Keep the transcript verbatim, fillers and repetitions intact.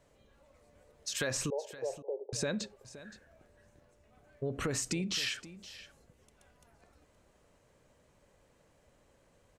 Stress loss, stress percent. More prestige.